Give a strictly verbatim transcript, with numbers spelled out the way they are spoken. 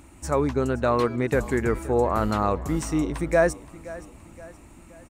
That's how we're gonna download MetaTrader four on our P C. If you guys